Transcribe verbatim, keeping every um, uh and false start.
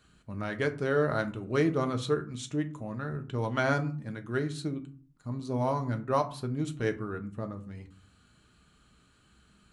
When I get there, I'm to wait on a certain street corner till a man in a gray suit comes along and drops a newspaper in front of me.